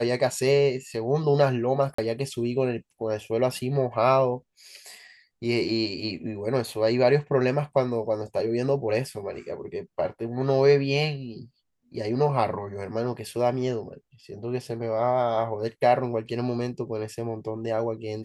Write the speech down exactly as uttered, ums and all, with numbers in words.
había que hacer, segundo, unas lomas que había que subir con el, con el suelo así mojado. Y, y, y- y bueno, eso hay varios problemas cuando, cuando está lloviendo por eso, marica, porque parte uno no ve bien y, y hay unos arroyos, hermano, que eso da miedo, man. Siento que se me va a joder el carro en cualquier momento con ese montón de agua que entra.